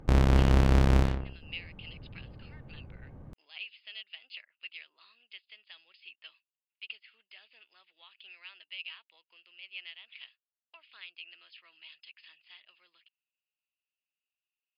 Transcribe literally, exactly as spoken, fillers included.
An American Express card member. Life's an adventure with your long-distance amorcito. Because who doesn't love walking around the Big Apple con tu media naranja? Or finding the most romantic sunset overlooking...